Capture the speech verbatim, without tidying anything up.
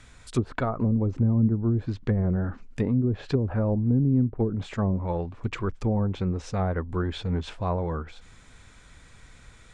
So Scotland was now under Bruce's banner. The English still held many important strongholds, which were thorns in the side of Bruce and his followers.